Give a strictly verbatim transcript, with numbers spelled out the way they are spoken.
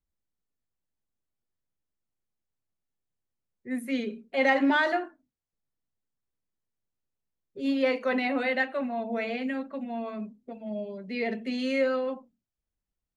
Sí, era el malo y el conejo era como bueno, como, como divertido.